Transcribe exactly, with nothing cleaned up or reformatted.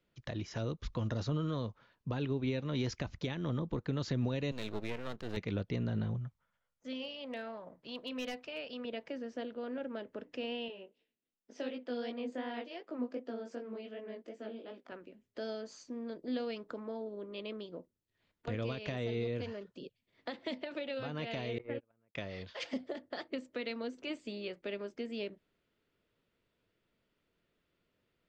digitalizado, pues con razón uno va al gobierno y es kafkiano, ¿no? Porque uno se muere en el gobierno antes de que lo atiendan a uno. Sí, no. Y, y mira que, y mira que eso es algo normal porque, sobre todo en esa área, como que todos son muy renuentes al, al cambio. Todos no- lo ven como un enemigo, Pero va a porque es algo caer, que no entienden. Pero va a van a caer. caer, van a caer. Esperemos que sí, esperemos que sí.